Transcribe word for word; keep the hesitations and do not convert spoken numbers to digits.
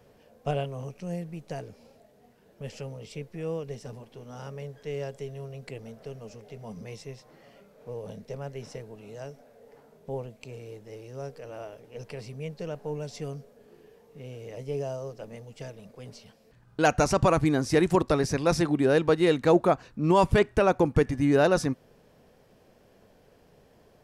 Para nosotros es vital. Nuestro municipio desafortunadamente ha tenido un incremento en los últimos meses en temas de inseguridad, porque debido al crecimiento de la población eh, ha llegado también mucha delincuencia. La tasa para financiar y fortalecer la seguridad del Valle del Cauca no afecta la competitividad de las empresas.